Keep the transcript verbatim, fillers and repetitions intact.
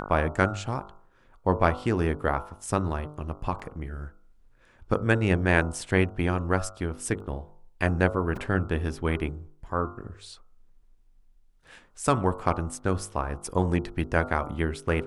by a gunshot or by heliograph of sunlight on a pocket mirror. But many a man strayed beyond rescue of signal and never returned to his waiting partners. Some were caught in snowslides only to be dug out years later.